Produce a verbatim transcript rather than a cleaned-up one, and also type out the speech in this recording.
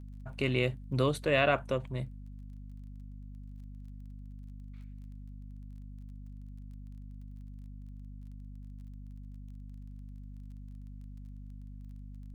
आपके लिए दोस्त हो यार, आप तो अपने।